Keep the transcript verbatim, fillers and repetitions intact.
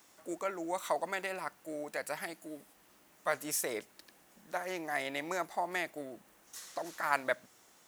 กูก็รู้ว่าเขาก็ไม่ได้รักกูแต่จะให้กูปฏิเสธได้ยังไงในเมื่อพ่อแม่กูต้องการแบบ